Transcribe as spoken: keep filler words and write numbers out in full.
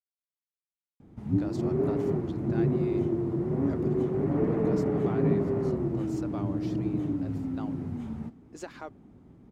بودكاست وعدات في الوجه الثانية حبك بودكاست ما بعرف وصلت سبعة وعشرين ألف داونلود. إذا حب